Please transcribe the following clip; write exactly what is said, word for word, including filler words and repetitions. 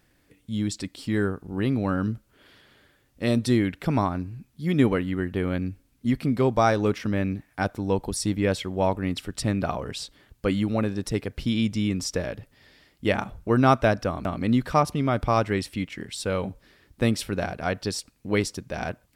used to cure ringworm. And dude, come on, you knew what you were doing. You can go buy Lotrimin at the local C V S or Walgreens for ten dollars, but you wanted to take a P E D instead. Yeah, we're not that dumb. And you cost me my Padres future, so thanks for that. I just wasted that.